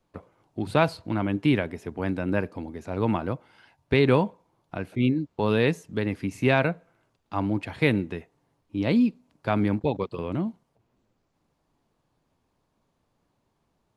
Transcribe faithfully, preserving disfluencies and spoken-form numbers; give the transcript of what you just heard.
usás una mentira que se puede entender como que es algo malo, pero al fin podés beneficiar a mucha gente. Y ahí cambia un poco todo, ¿no?